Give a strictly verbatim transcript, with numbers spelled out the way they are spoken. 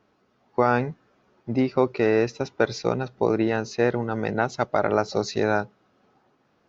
Wang dijo que estas personas podrían ser una amenaza para la sociedad.